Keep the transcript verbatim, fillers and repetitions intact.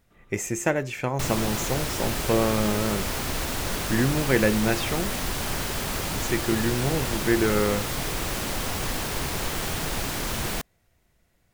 Et c'est ça la différence, à mon sens, entre euh, l'humour et l'animation. C'est que l'humour, vous pouvez le...